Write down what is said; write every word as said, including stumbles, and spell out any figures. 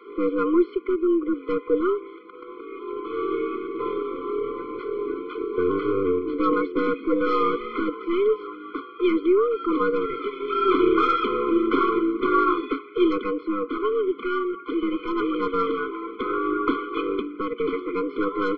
Per la música d'un grup de colors, d'homes de color tots ells, i es diuen Comodores. I la cançó que va dedicada a una dona, perquè aquesta cançó